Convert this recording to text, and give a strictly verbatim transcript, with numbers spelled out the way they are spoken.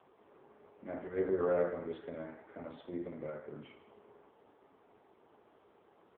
And after every rack, I'm just going to kind of sweep them backwards.